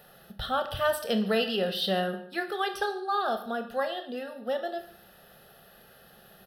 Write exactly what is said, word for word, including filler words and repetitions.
podcast and radio show. You're going to love my brand new Women of